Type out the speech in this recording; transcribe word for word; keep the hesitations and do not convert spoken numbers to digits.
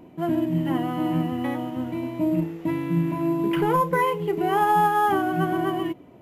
Don't break your back.